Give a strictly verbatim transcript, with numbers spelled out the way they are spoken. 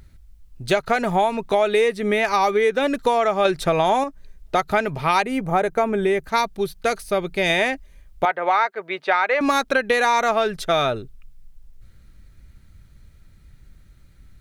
जखन हम कॉलेजमे आवेदन कऽ रहल छलहुँ तखन भारी भरकम लेखा पुस्तकसभकेँ पढ़बाक विचारे मात्र डेरा रहल छल।